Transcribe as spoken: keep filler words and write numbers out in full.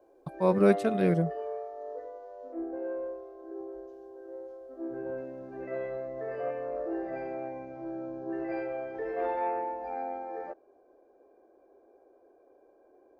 Puedo aprovecharlo, yo creo.